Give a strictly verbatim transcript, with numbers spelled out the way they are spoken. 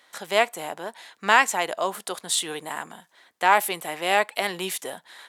gewerkt te hebben, maakt hij de overtocht naar Suriname. Daar vindt hij werk en liefde,